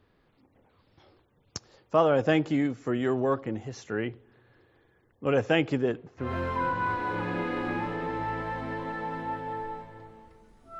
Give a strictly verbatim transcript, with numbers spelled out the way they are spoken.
Father, I thank you for your work in history. Lord, I thank you that through